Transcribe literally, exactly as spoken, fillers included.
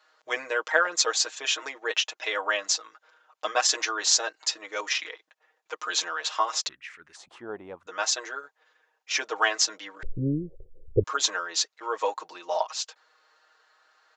When their parents are sufficiently rich to pay a ransom, a messenger is sent to negotiate. The prisoner is hostage for the security of the messenger. Should the ransom be refused, the prisoner is irrevocably lost.